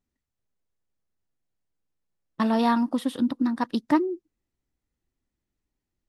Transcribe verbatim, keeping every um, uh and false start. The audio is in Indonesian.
Kalau yang khusus untuk nangkap ikan,